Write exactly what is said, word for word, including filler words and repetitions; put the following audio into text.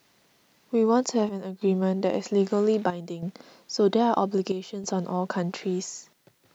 we want to have an agreement that is legally binding so there are obligations on all countries